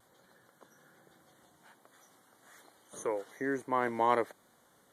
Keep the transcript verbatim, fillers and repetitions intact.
So here's my modification.